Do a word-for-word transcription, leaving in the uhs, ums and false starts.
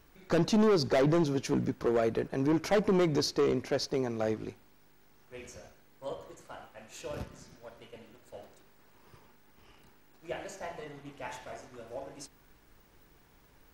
continuous guidance which will be provided, and we'll try to make this day interesting and lively. Great, sir. Work with fun. I'm sure it's what they can look forward to. We understand there will be cash prizes. We have already